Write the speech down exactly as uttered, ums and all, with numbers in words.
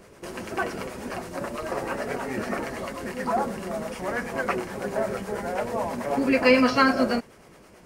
Публика има šansu da